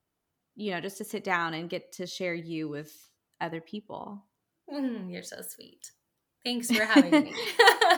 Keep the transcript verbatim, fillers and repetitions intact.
you know, just to sit down and get to share you with other people. Mm, you're so sweet. Thanks for having me.